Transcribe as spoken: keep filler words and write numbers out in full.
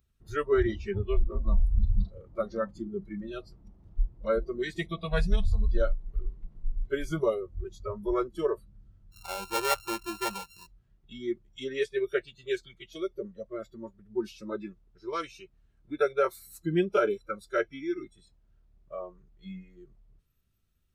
Живой речи это тоже должно также активно применяться. Поэтому, если кто-то возьмется, вот я призываю, значит, там, волонтеров заняться этой задачей. И, или если вы хотите несколько человек, там, я понимаю, что может быть больше, чем один желающий, вы тогда в комментариях там скооперируйтесь, и